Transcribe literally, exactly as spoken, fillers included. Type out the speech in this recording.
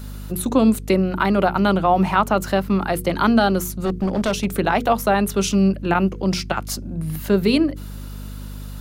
in Zukunft den einen oder anderen Raum härter treffen als den anderen. Es wird ein Unterschied vielleicht auch sein zwischen Land und Stadt. Für wen